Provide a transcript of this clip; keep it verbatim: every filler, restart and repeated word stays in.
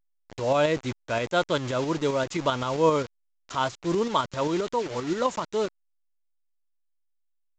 दोळे दिपकायता तंजावूर देवळाची बांदावळ, खास करून माथ्यावयलो तो व्हडलो फातर.